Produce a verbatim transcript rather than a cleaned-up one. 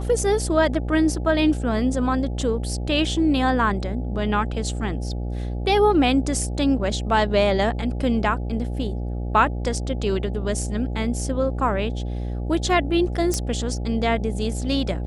Officers who had the principal influence among the troops stationed near London were not his friends. They were men distinguished by valor and conduct in the field, but destitute of the wisdom and civil courage which had been conspicuous in their deceased leader.